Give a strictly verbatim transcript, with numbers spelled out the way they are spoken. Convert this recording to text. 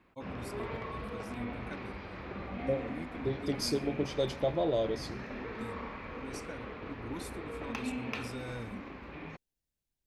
Óculos que eu fazia brincadeira. Tem que ser uma quantidade cavalar, assim. É. Mas, cara, o gosto, no final das contas, é